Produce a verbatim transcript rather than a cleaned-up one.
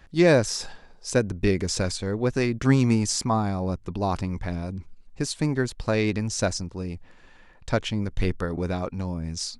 "Yes," said the big assessor, with a dreamy smile at the blotting pad. His fingers played incessantly, touching the paper without noise.